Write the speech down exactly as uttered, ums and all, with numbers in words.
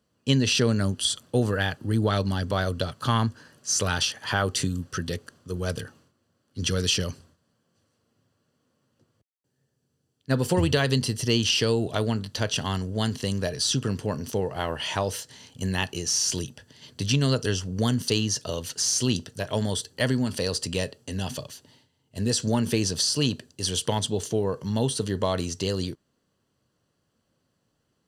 in the show notes over at rewildmybio.com slash how to predict the weather. Enjoy the show. Now, before we dive into today's show, I wanted to touch on one thing that is super important for our health, and that is sleep. Did you know that there's one phase of sleep that almost everyone fails to get enough of? And this one phase of sleep is responsible for most of your body's daily